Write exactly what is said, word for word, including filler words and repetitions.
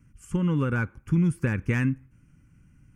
Son olarak Tunus derken